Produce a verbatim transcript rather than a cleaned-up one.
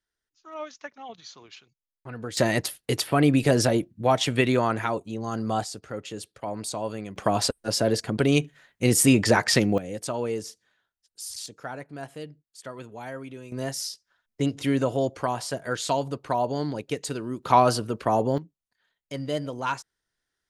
It's not always a technology solution. one hundred percent. It's it's funny because I watched a video on how Elon Musk approaches problem solving and process at his company, and it's the exact same way. It's always Socratic method. Start with why are we doing this? Think through the whole process or solve the problem, like get to the root cause of the problem. And then the last